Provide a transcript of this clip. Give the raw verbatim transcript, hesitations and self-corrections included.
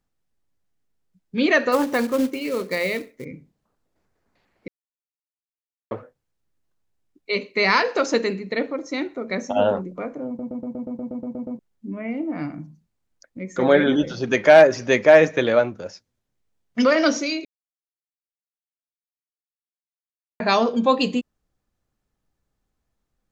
Mira, todos están contigo, caerte. Este alto, setenta y tres por ciento, casi Ah. setenta y cuatro por ciento. Buena. Como el dicho, si te caes, si te caes, te levantas. Bueno, sí. Un poquitito.